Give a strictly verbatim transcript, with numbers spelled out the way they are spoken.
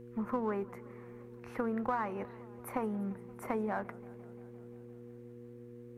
Nghlwyd, llwyn gwair, teim, taeog.